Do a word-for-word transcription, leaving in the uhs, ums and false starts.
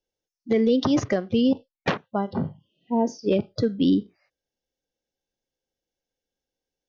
The link is complete but has yet to be